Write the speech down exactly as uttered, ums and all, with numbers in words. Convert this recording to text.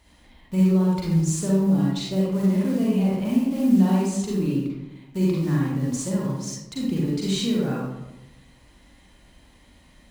They loved him so much that whenever they had anything nice to eat, they denied themselves to give it to Shiro.